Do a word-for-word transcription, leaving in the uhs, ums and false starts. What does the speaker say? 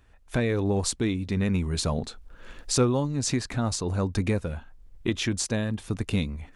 fail or speed in any result. So long as his castle held together, it should stand for the king.